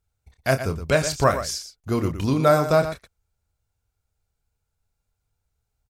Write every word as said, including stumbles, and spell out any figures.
at the best price. Go to Blue Nile dot com.